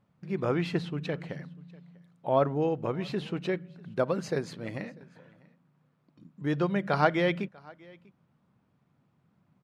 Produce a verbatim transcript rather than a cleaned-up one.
कि भविष्य सूचक है, और वो भविष्य सूचक डबल सेंस में है। वेदों में कहा गया है कि